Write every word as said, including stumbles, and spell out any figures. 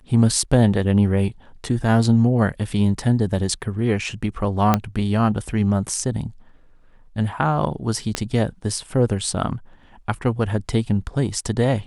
He must spend, at any rate, two thousand more if he intended that his career should be prolonged beyond a three-month sitting. And how was he to get this further sum after what had taken place today?